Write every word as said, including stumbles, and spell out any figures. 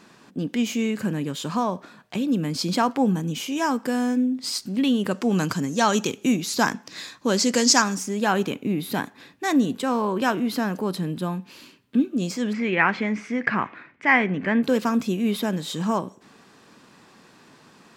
你必须可能有时候诶你们行销部门你需要跟另一个部门可能要一点预算，或者是跟上司要一点预算，那你就要预算的过程中嗯，你是不是也要先思考在你跟对方提预算的时候